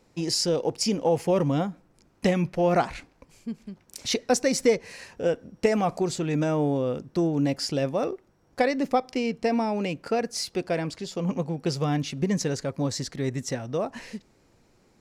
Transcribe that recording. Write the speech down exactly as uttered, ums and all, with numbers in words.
să obțin o formă temporar. Și asta este uh, tema cursului meu uh, To Next Level, care de fapt e tema unei cărți pe care am scris-o în urmă cu câțiva ani și bineînțeles că acum o să scriu ediția a doua.